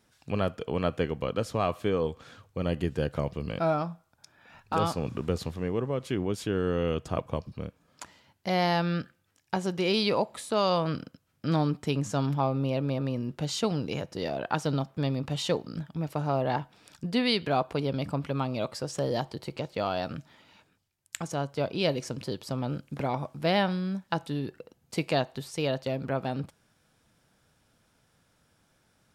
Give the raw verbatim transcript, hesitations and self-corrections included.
When I th- when I think about it, that's how I feel when I get that compliment. Uh, that's uh, one, the best one for me. What about you? What's your uh, top compliment? Um, alltså det är ju också någonting som har mer med min personlighet att göra. Alltså något med min person. Om jag får höra. Du är ju bra på att ge mig komplimanger också. Och säga att du tycker att jag är en... Alltså att jag är liksom typ som en bra vän. Att du tycker att du ser att jag är en bra vän.